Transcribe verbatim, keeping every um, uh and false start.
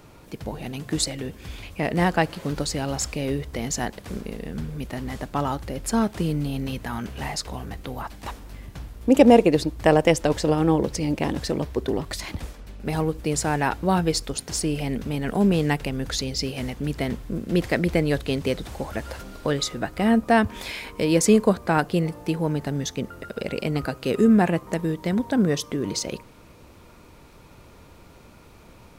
pohjainen kysely. Ja nämä kaikki, kun tosiaan laskee yhteensä, mitä näitä palautteita saatiin, niin niitä on lähes kolme tuhatta. Mikä merkitys tällä testauksella on ollut siihen käännöksen lopputulokseen? Me haluttiin saada vahvistusta siihen meidän omiin näkemyksiin siihen, että miten, mitkä, miten jotkin tietyt kohdat olisi hyvä kääntää. Ja siinä kohtaa kiinnitettiin huomiota myöskin ennen kaikkea ymmärrettävyyteen, mutta myös tyyliseikkoihin.